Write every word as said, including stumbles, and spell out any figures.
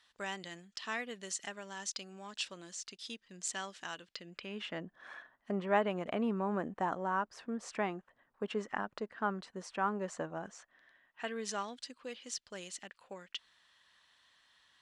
Brandon, tired of this everlasting watchfulness to keep himself out of temptation, and dreading at any moment that lapse from strength which is apt to come to the strongest of us, had resolved to quit his place at court.